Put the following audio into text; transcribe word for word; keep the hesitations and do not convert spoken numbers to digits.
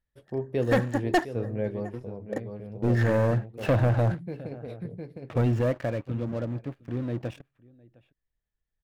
Ficou pelando do jeito que essas mulheres gostam de tomar banho, eu nunca Pois vi, é. nunca vi. Pois é, cara, é que onde eu moro é muito frio, né? E tá